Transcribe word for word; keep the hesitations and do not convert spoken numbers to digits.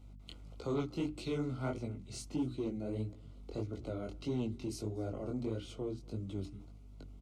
Тоглолтыг Кевин Харлан, Стив Кер нарын тайлбартаагаар ти эн ти сувгаар орон дээр шууд дамжуулна.